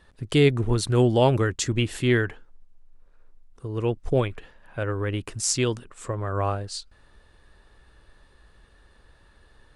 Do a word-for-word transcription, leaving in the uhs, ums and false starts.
The gig was no longer to be feared. The little point had already concealed it from our eyes.